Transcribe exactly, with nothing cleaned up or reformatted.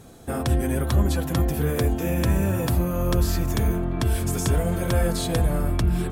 Io nero come certe notti fredde, fossi te. Stasera non verrai a cena,